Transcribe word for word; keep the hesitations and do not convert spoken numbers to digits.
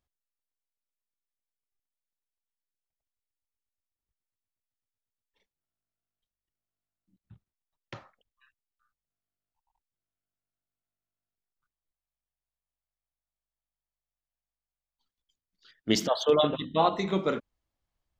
Mi sta solo antipatico perché